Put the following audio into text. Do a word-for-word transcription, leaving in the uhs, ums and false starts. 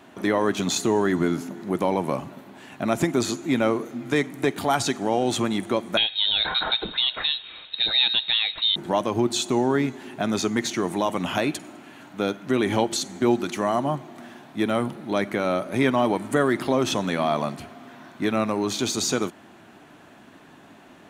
The origin story with, with Oliver. And I think there's, you know, they're, they're classic roles when you've got that brotherhood story, and there's a mixture of love and hate that really helps build the drama. You know, like uh, he and I were very close on the island, you know, and it was just a set of